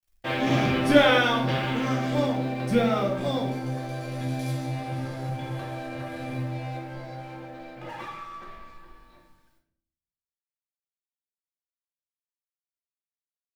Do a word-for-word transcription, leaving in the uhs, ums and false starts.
Down, down.